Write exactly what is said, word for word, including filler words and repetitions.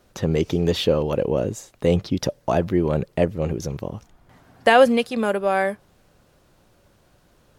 to making the show what it was. Thank you to everyone, everyone who was involved. That was Nikki Motobar.